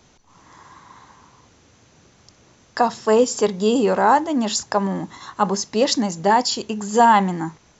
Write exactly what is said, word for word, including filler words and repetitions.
кафе сергею радонежскому об успешной сдаче экзамена